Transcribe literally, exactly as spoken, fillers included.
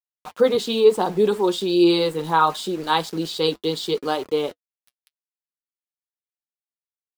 pretty she is, how beautiful she is, and how she nicely shaped and shit like that.